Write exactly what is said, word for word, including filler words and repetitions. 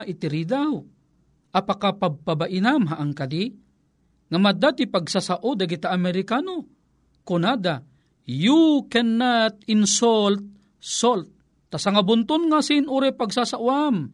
itiri daw. Apaka pagpabainam haang kadi? Nga madati pagsasao dagita Amerikano. Kunada, you cannot insult salt. Tasangabunton nga sinure pagsasawam.